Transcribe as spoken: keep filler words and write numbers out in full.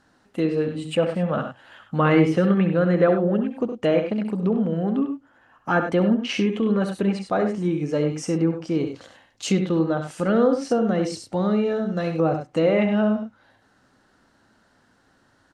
certeza de te afirmar. Mas, se eu não me engano, ele é o único técnico do mundo a ter um título nas principais ligas. Aí que seria o quê? Título na França, na Espanha, na Inglaterra.